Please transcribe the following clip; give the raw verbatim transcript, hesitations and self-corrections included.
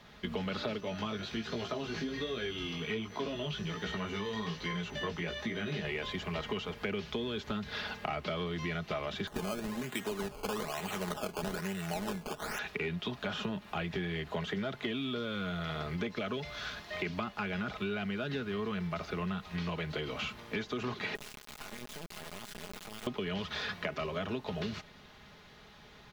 Y conversar con Mark Spitz, como estamos diciendo, el, el crono, señor Casamayor, tiene su propia tiranía y así son las cosas, pero todo está atado y bien atado, así es que no hay ningún tipo de problema, vamos a conversar con él en un momento. En todo caso, hay que consignar que él uh, declaró que va a ganar la medalla de oro en Barcelona noventa y dos. Esto es lo que podríamos catalogarlo como un